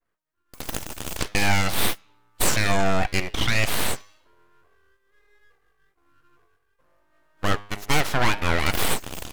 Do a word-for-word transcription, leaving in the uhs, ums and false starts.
is to increase, well, it's not for right now, it's